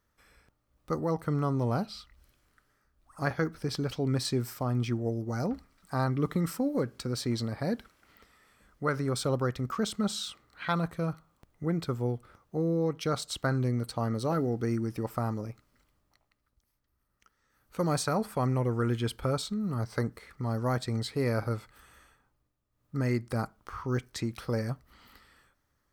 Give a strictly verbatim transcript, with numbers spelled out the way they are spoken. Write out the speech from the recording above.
But welcome nonetheless. I hope this little missive finds you all well, and looking forward to the season ahead. Whether you're celebrating Christmas, Hanukkah, Winterval, or just spending the time as I will be with your family. For myself, I'm not a religious person. I think my writings here have made that pretty clear.